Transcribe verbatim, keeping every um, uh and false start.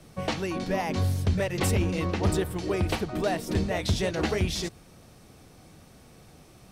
Laid back, meditating on different ways to bless the next generation.